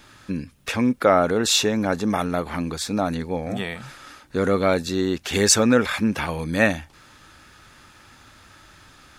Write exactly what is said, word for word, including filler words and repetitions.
평가를 시행하지 말라고 한 것은 아니고 예. 여러 가지 개선을 한 다음에